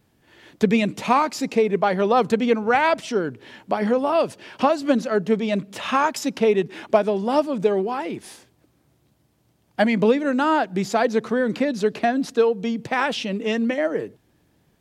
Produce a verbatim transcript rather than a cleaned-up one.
To be intoxicated by her love, to be enraptured by her love. Husbands are to be intoxicated by the love of their wife. I mean, believe it or not, besides a career and kids, there can still be passion in marriage.